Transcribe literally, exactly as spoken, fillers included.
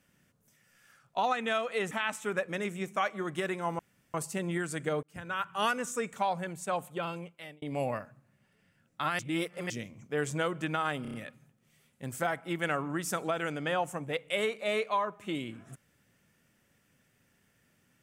All I know is pastor that many of you thought you were getting almost ten years ago cannot honestly call himself young anymore. I'm imaging. There's no denying it. In fact, even a recent letter in the mail from the A A R P